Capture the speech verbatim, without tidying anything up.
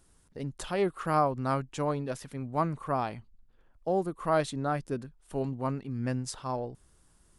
The entire crowd now joined as if in one cry. All the cries united formed one immense howl.